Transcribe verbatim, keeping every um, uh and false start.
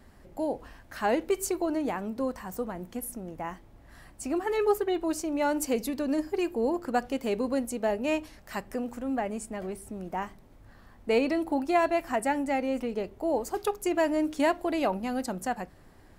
가을빛이고는 양도 다소 많겠습니다. 지금 하늘 모습을 보시면 제주도는 흐리고 그 밖에 대부분 지방에 가끔 구름 많이 지나고 있습니다. 내일은 고기압의 가장자리에 들겠고 서쪽 지방은 기압골의 영향을 점차 받